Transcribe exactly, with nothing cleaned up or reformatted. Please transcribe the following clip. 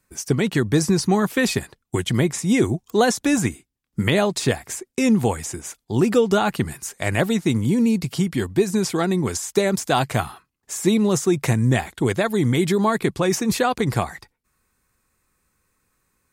is to make your business more efficient, which makes you less busy. Mail checks, invoices, legal documents, and everything you need to keep your business running with Stamps dot com. Seamlessly connect with every major marketplace and shopping cart.